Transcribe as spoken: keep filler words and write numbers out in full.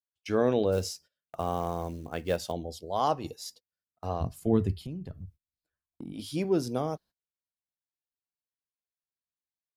journalists, um, I guess almost lobbyists uh, for the kingdom. He was not